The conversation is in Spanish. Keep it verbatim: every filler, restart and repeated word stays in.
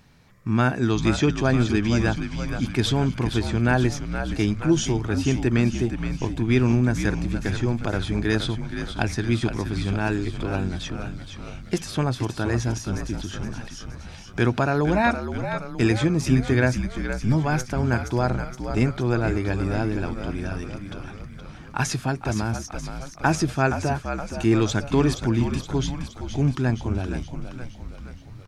los dieciocho años de vida y que son profesionales que incluso recientemente obtuvieron una certificación para su ingreso al Servicio Profesional Electoral Nacional. Estas son las fortalezas institucionales. Pero para lograr elecciones íntegras no basta un actuar dentro de la legalidad de la autoridad electoral. Hace falta más, hace falta que los actores políticos cumplan con la ley.